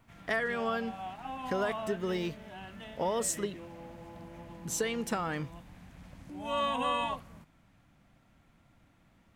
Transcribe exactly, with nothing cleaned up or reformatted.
everyone collectively all asleep at the same time. Whoa!